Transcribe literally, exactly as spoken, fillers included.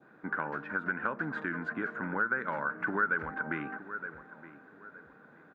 College has been helping students get from where they are to where they want to be.